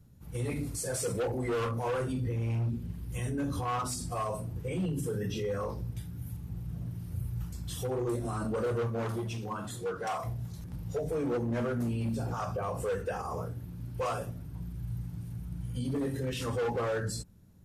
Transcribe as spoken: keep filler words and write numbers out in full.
in excess of what we are already paying and the cost of paying for the jail totally on whatever mortgage you want to work out. Hopefully we'll never need to opt out for a dollar. But even if Commissioner Hogarth's